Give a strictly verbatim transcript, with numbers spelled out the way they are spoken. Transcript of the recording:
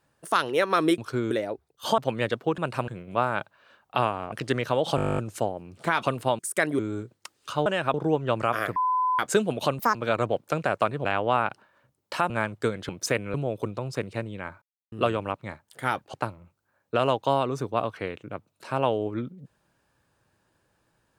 ฝั่งเนี้ยมามิกคือแล้วข้อผมอยากจะพูดที่มันทำถึงว่าอ่าคือจะมีคำว่า conform conform กันอยู่เขาเนี่ยครับร่วมยอมรับซึ่งผมคอนเฟิร์มกับระบบตั้งแต่ตอนที่ผมแล้วว่าถ้างานเกินชั่วเซ็นชั่วโมงคุณต้องเซ็นแค่นี้นะเรายอมรับไงเพราะตังค์แล้วเราก็รู้สึกว่าโอเคแบบถ้าเรา